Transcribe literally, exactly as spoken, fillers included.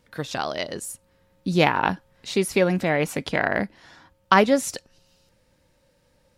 Chrishell is. Yeah. She's feeling very secure. I just,